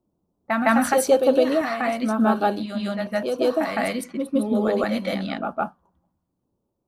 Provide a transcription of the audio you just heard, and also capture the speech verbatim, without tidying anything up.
დამახასიათებელია ჰაერის მაღალი იონიზაცია და ჰაერის თითქმის ნულოვანი ტენიანობა.